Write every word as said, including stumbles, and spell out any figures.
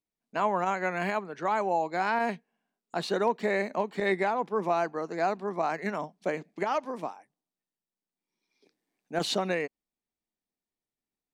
Now we're not going to have the drywall guy. I said, okay, okay, God will provide, brother. God will provide. You know, faith. God will provide. And that Sunday,